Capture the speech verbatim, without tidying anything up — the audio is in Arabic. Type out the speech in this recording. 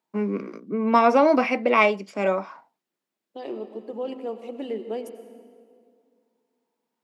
م معظمه باحب العادي بصراحة. طيب كنت باقول لِك لو بتحبي الSpicy